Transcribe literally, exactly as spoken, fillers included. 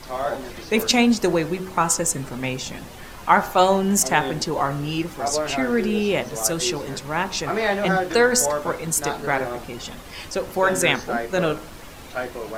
They've changed the way we process information. Our phones tap into our need for security and social interaction and thirst for instant gratification. So, for example, the note